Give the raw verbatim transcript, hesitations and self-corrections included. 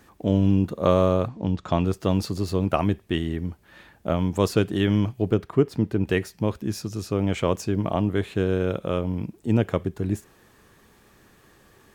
und, äh, und kann das dann sozusagen damit beheben. Ähm, was halt eben Robert Kurz mit dem Text macht, ist sozusagen, er schaut sich eben an, welche ähm, innerkapitalistischen